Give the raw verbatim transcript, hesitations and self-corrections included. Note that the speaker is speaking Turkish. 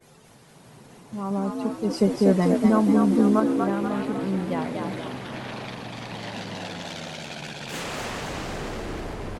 Vallahi çok teşekkür ederim. İnan bunu duymak bile bana çok iyi geldi.